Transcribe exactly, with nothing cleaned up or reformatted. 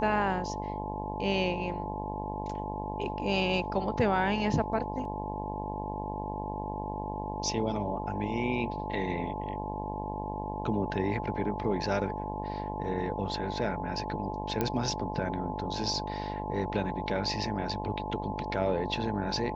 estás, eh, eh, ¿cómo te va en esa parte? Sí, bueno, a mí, eh, como te dije, prefiero improvisar eh, o ser, o sea, me hace como ser es más espontáneo, entonces eh, planificar sí se me hace un poquito complicado, de hecho se me hace